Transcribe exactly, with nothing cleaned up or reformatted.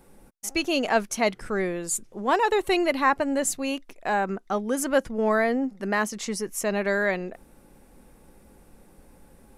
Speaking of Ted Cruz, one other thing that happened this week, um, Elizabeth Warren, the Massachusetts senator and